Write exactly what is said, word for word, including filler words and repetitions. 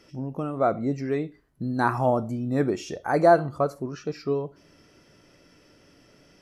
مرور کنه و یه جوری نهادینه بشه اگر میخواد فروشش رو